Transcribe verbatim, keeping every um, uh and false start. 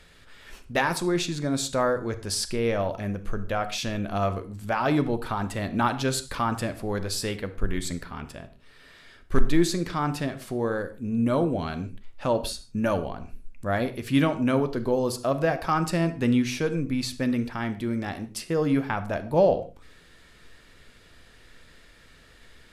That's where she's going to start with the scale and the production of valuable content, not just content for the sake of producing content. Producing content for no one helps no one, right? If you don't know what the goal is of that content, then you shouldn't be spending time doing that until you have that goal.